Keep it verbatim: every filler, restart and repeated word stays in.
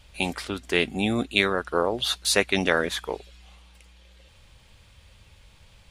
include the New Era Girls Secondary School.